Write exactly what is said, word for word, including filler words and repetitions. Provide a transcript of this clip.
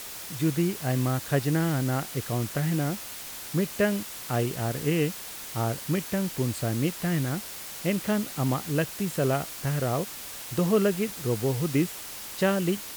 ᱡᱩᱫᱤ ᱟᱭᱢᱟ ᱠᱷᱟᱡᱱᱟ ᱟᱱᱟᱜ ᱮᱠᱟᱩᱱᱴ ᱛᱟᱦᱮᱱᱟ, ᱢᱤᱫᱴᱟᱝ ᱟᱭ ᱟᱨ ᱮ ᱟᱨ ᱢᱤᱫᱴᱟᱝ ᱯᱩᱱᱥᱟᱭ ᱢᱤᱛ ᱛᱟᱦᱮᱱᱟ, ᱮᱱᱠᱷᱟᱱ ᱟᱢᱟᱜ ᱞᱟᱹᱠᱛᱤ ᱥᱟᱞᱟᱜ ᱴᱟᱨᱦᱟᱣ ᱫᱚᱦᱚ ᱞᱟᱹᱜᱤᱫ ᱨᱚᱵᱚ ᱦᱩᱫᱤᱥ ᱪᱟᱞ ᱤᱪ